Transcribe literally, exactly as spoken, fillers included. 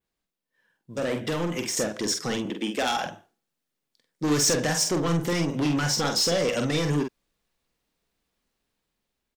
but I don't accept his claim to be God. Lewis said, that's the one thing we must not say. A man who